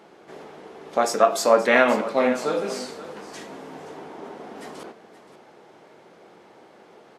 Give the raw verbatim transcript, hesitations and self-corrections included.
Place it upside down on a clean surface.